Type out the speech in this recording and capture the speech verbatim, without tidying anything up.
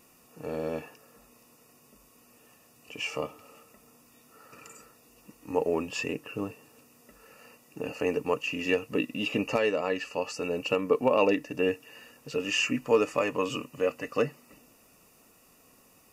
uh, just for my own sake really. I find it much easier, but you can tie the eyes first and then trim. But what I like to do is I just sweep all the fibres vertically,